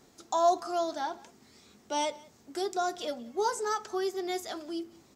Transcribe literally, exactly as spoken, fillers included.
all curled up, but good luck, it was not poisonous, and we